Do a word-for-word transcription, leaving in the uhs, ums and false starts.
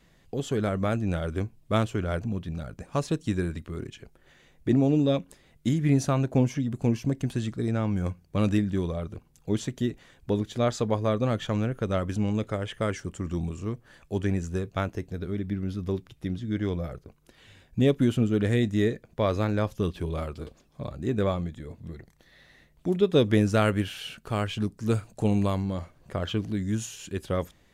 O söyler, ben dinlerdim. Ben söylerdim, o dinlerdi. Hasret giderirdik böylece. Benim onunla iyi bir insanla konuşur gibi konuşmak kimseciklere inanmıyor. Bana deli diyorlardı. Oysa ki balıkçılar sabahlardan akşamlara kadar bizim onunla karşı karşıya oturduğumuzu, o denizde, ben teknede öyle birbirimize dalıp gittiğimizi görüyorlardı. Ne yapıyorsunuz öyle hey diye bazen laf dağıtıyorlardı falan diye devam ediyor bölüm. Burada da benzer bir karşılıklı konumlanma, karşılıklı yüz etrafı